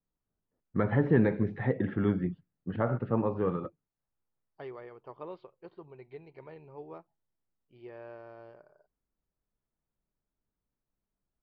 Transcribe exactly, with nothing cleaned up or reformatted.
ما تحس انك مستحق الفلوس دي. مش عارف انت فاهم قصدي ولا لا. ايوه ايوه، طب خلاص اطلب من الجن كمان ان هو ي...